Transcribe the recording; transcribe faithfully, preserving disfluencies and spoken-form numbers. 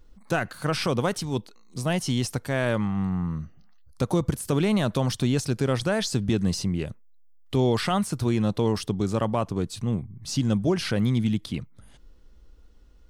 Так, хорошо, давайте вот, знаете, есть такая, такое представление о том, что если ты рождаешься в бедной семье, то шансы твои на то, чтобы зарабатывать, ну, сильно больше, они невелики.